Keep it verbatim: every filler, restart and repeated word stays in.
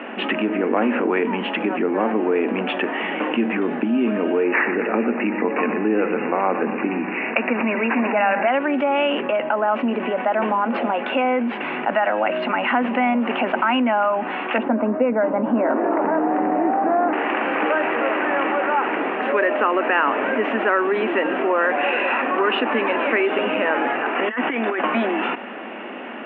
It's to give your life away. It means to give your love away. It means to give your being away so that other people can live and love and be. It gives me a reason to get out of bed every day. It allows me to be a better mom to my kids, a better wife to my husband, because I know there's something bigger than here. That's what it's all about. This is our reason for worshiping and praising Him. Nothing would be